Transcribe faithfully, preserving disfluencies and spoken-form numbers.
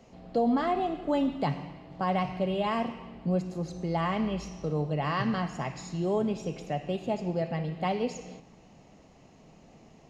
Tomar en cuenta para crear nuestros planes, programas, acciones, estrategias gubernamentales